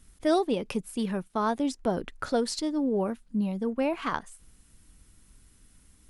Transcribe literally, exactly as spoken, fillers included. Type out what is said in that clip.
Sylvia could see her father's boat close to the wharf near the warehouse.